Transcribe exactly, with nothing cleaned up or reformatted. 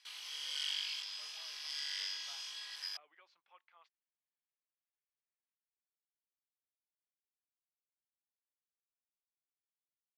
Uh, we got some podcast.